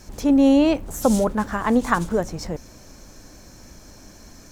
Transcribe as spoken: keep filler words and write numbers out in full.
ทีนี้สมมตินะคะอันนี้ถามเผื่อเฉย